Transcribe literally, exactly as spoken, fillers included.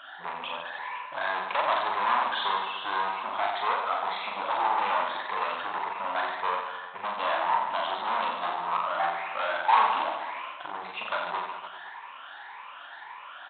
Dobrze. Temat wybrany przez słuchaczy, a właściwie oglądających te YouTube, którą Państwo widziają na żywo, na audio, który jest ciekawy.